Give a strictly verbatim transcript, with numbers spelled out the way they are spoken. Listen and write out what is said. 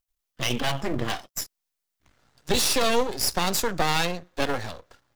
I got the guts. This show is sponsored by BetterHelp.